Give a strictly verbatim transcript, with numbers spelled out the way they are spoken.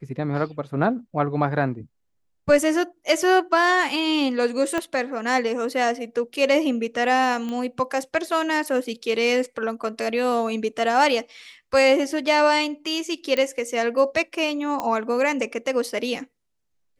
que sería mejor algo personal o algo más grande. Pues eso, eso va en los gustos personales, o sea, si tú quieres invitar a muy pocas personas o si quieres, por lo contrario, invitar a varias, pues eso ya va en ti si quieres que sea algo pequeño o algo grande, ¿qué te gustaría?